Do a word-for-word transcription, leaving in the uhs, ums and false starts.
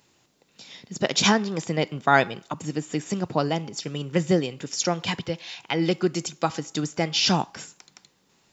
Despite a challenging Senate environment, observers say Singapore lenders remain resilient with strong capital and liquidity buffers to withstand shocks.